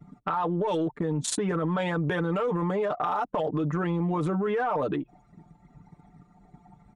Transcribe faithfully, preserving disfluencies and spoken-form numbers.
I woke and seeing a man bending over me, I thought the dream was a reality.